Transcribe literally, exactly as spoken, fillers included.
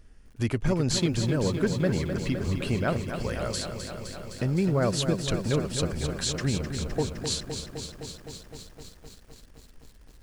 The Capellans seemed to know a good many of the people who came out of the playhouse, and meanwhile Smith took note of something of extreme importance.